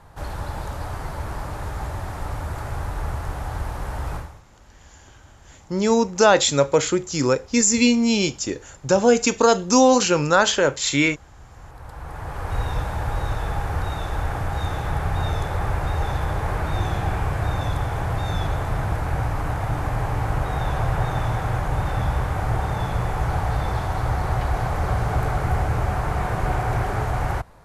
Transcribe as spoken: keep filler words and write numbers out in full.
Неудачно пошутила, извините. Давайте продолжим наше общение.